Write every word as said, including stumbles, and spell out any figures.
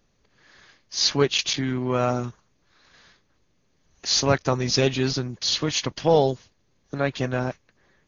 switch to uh, select on these edges and switch to pull, and I can uh,